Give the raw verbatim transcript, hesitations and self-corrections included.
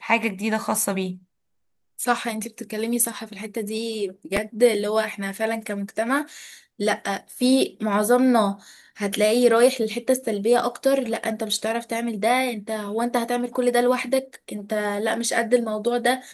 حاجة جديدة خاصة بيه. صح، انتي بتتكلمي صح في الحتة دي بجد، اللي هو احنا فعلا كمجتمع، لا، في معظمنا هتلاقيه رايح للحتة السلبية اكتر. لا انت مش هتعرف تعمل ده، انت هو انت هتعمل كل ده لوحدك؟ انت لا مش قد الموضوع ده.